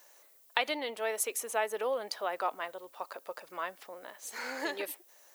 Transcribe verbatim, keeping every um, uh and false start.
I didn't enjoy this exercise at all until I got my little pocket book of mindfulness. And you've